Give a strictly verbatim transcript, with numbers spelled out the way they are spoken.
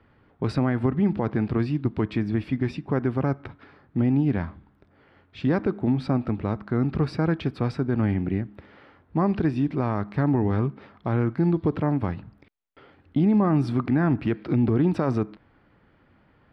O să mai vorbim poate într-o zi după ce îți vei fi găsit cu adevărat menirea. Și iată cum s-a întâmplat că într-o seară cețoasă de noiembrie m-am trezit la Camberwell alergând după tramvai. Inima îmi zvâgnea în piept în dorința azăt